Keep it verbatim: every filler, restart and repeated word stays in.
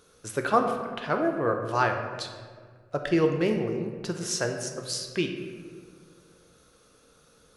as the conflict, however violent, appealed mainly to the sense of speed.